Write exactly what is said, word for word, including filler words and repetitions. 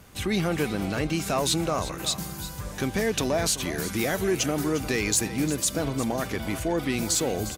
three hundred ninety thousand dollars. Compared to last year, the average number of days that units spent on the market before being sold